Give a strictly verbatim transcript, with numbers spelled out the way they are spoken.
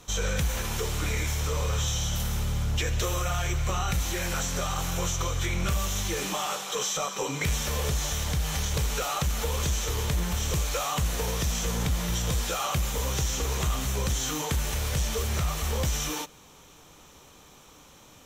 σε το πλήθος. Και τώρα υπάρχει ένας τάφος σκοτεινός, γεμάτος από μύθος. Στον τάφο σου, στον τάφο σου, στον τάφο σου, στον τάφο σου, στον τάφο σου.